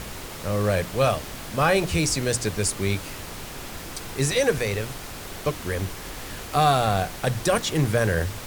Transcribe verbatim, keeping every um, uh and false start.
Alright, well, my In Case You Missed It this week is innovative, book grim. Uh, a Dutch inventor